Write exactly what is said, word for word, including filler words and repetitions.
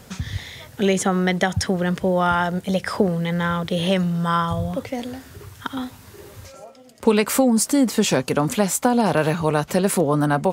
Och liksom med datoren på lektionerna och det är hemma. Och, på kvällen. Ja. På lektionstid försöker de flesta lärare hålla telefonerna borta